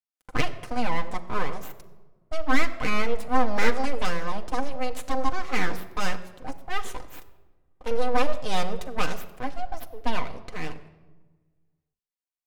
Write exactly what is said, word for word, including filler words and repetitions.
Quite clear of the forest, he walked on through a lovely valley till he reached a little house thatched with rushes, and he went in to rest, for he was very tired.